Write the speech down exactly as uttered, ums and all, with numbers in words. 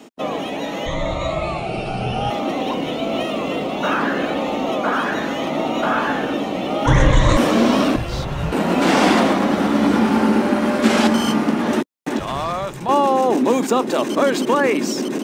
Darth Maul moves up to first place.